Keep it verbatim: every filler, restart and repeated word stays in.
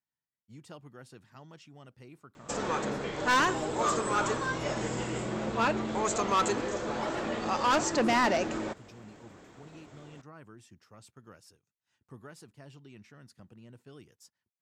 You tell Progressive how much you want to pay for car. Huh? Austin Martin. What? Austin Martin. Uh, Automatic. To join the over twenty-eight million drivers who trust Progressive. Progressive Casualty Insurance Company and Affiliates.